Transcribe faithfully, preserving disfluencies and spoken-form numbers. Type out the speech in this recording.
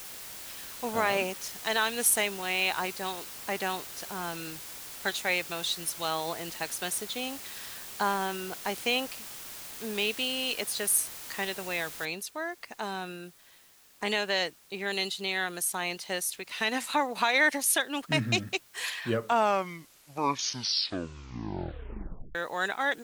Um, Right. And I'm the same way. I don't I don't um portray emotions well in text messaging. Um, I think maybe it's just kind of the way our brains work. Um, I know that you're an engineer, I'm a scientist. We kind of are wired a certain way. hmm Yep. Um, versus some or or an art